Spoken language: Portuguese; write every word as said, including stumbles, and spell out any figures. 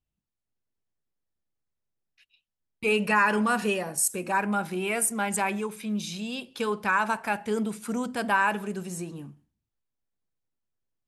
Pegar uma vez, pegar uma vez, mas aí eu fingi que eu tava catando fruta da árvore do vizinho.